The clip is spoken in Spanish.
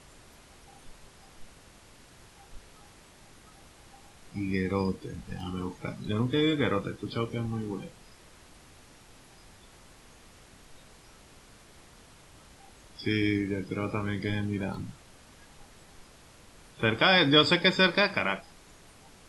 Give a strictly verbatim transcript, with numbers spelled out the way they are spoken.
Higuerote, déjame buscar. Yo nunca he ido a Higuerote, he escuchado que es muy bueno. Sí, yo creo también que es en Miranda. Cerca de, yo sé que es cerca de Caracas.